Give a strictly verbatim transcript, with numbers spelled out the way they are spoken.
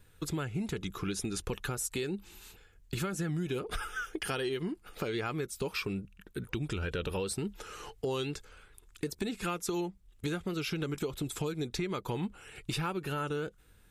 Kurz mal hinter die Kulissen des Podcasts gehen. Ich war sehr müde, gerade eben, weil wir haben jetzt doch schon Dunkelheit da draußen. Und jetzt bin ich gerade so, wie sagt man so schön, damit wir auch zum folgenden Thema kommen. Ich habe gerade